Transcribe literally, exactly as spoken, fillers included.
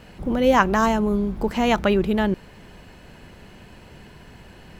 กูไม่ได้อยากได้อะมึงกูแค่อยากไปอยู่ที่นั่น